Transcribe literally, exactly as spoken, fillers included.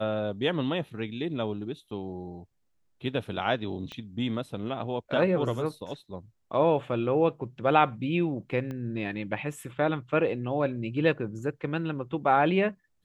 بيعمل ميه في الرجلين لو لبسته كده في العادي ومشيت بيه مثلا، لا هو بتاع ايوه كوره بس بالظبط. اصلا. اه فاللي هو كنت بلعب بيه، وكان يعني بحس فعلا فرق ان هو النجيله بالذات كمان لما بتبقى عاليه